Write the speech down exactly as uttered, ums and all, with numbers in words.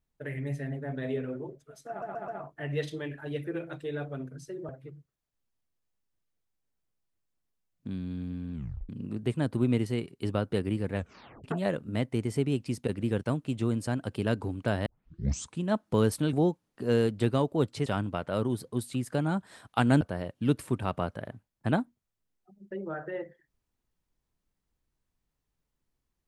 रहने सहने का बैरियर हो वो थोड़ा सा एडजस्टमेंट या फिर अकेलापन का, सही बात है। हम्म, देखना तू भी मेरे से इस बात पे एग्री कर रहा है, लेकिन यार मैं तेरे से भी एक चीज़ पे एग्री करता हूँ कि जो इंसान अकेला घूमता है उसकी ना पर्सनल वो अ, जगहों को अच्छे जान पाता है और उस उस चीज़ का ना आनंद आता है, लुत्फ उठा पाता है है ना। सही बात है।